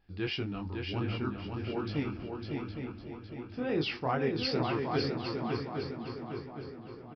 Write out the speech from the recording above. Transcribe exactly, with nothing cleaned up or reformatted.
Edition number one hundred fourteen. Today is Friday, December fifth.